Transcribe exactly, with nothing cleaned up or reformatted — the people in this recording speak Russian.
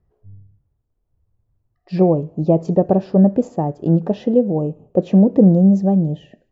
Джой, я тебя прошу написать, и не кошелевой. Почему ты мне не звонишь?